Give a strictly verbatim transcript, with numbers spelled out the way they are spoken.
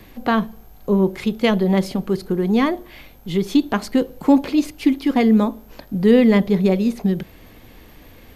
pas aux critères de nation postcoloniale, je cite, parce que complice culturellement de l'impérialisme.